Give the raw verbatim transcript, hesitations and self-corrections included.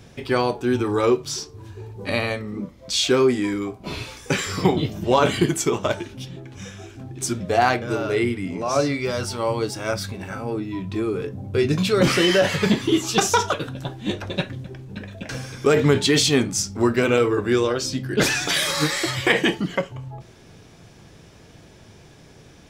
Take y'all through the ropes and show you what it's like to bag uh, the ladies. A lot of you guys are always asking how you do it. Wait, didn't you already say that? He's just like magicians, we're gonna reveal our secrets.